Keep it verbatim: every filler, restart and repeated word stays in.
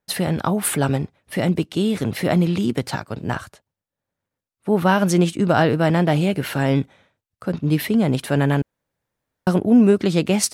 für ein Aufflammen, für ein Begehren, für eine Liebe Tag und Nacht. Wo waren sie nicht überall übereinander hergefallen, konnten die Finger nicht voneinander, waren unmögliche Gäste